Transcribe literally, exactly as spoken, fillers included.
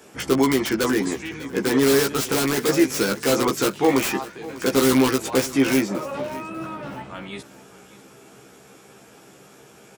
чтобы уменьшить давление. Это невероятно странная позиция — отказываться от помощи, которая может спасти жизнь.